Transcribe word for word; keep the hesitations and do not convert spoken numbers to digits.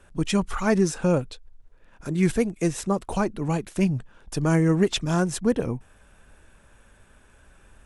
but your pride is hurt, and you think it's not quite the right thing to marry a rich man's widow.